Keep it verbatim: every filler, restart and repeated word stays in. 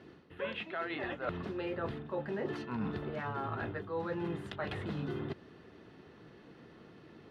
Fish curry is that? Made of coconut. Mm. Yeah, and the Goan spicy